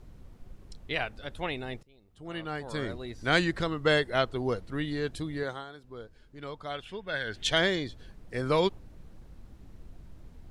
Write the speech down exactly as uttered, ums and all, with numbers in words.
Yeah, uh, twenty nineteen. twenty nineteen. Uh, at least. Now you're coming back after what, three year, two year highness, but you know college football has changed in those.